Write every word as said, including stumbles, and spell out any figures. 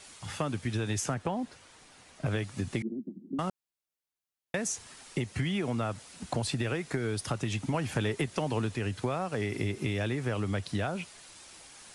enfin depuis les années cinquante, avec des technologies. Et puis on a considéré que stratégiquement il fallait étendre le territoire et, et, et aller vers le maquillage.